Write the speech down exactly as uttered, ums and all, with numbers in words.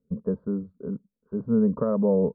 This is this is an incredible